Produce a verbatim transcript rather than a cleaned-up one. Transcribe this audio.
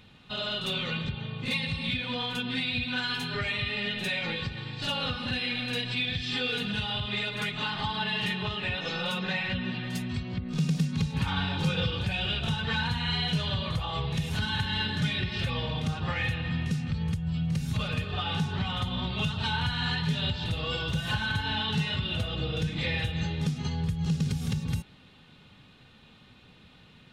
If you want to be my friend, there is something that you should know. You break my heart and it will never mend. I will tell if I'm right or wrong, and I'm pretty sure, my friend. But if I'm wrong, well, I just know that I'll never love again.